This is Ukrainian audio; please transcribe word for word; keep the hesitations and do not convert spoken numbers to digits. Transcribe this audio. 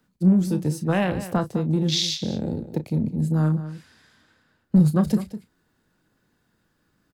змусити себе стати більш таким, не знаю, ну, знов таки